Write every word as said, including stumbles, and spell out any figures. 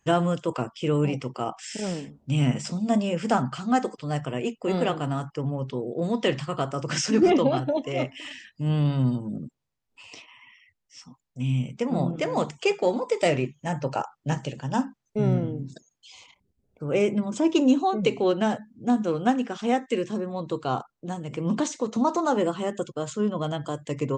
ラムとかキロ売りとか、うん。ねえ、そんなに普段考えたことないからいっこいくらかうん。なって思うと、思ったより高かったとかそういうこともあって、うん、そうね。でうも、でもん。結構思ってたよりなんとかなってるかな。ううん。ん。そうえ、でも最近日本ってうん。こう、な、なんだろう、何か流行ってる食べ物とか、なんだっけ、昔こうトマト鍋が流行ったとかそういうのがなんかあったけど、